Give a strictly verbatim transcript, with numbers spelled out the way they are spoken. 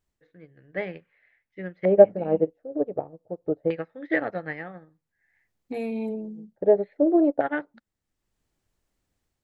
수는 있는데 지금 제이 같은 네네. 아이들이 충분히 많고 또 제이가 성실하잖아요. 네. 음 그래서 충분히 따라